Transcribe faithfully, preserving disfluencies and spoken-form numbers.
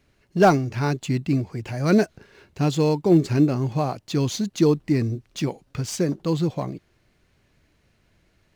让他决定回台湾了。他说共产党话 九十九点九 百分之 都是谎言。